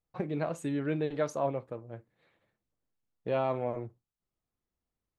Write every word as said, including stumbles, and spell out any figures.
Genau, Stevie Ray, den gab's auch noch dabei. Ja, Mann.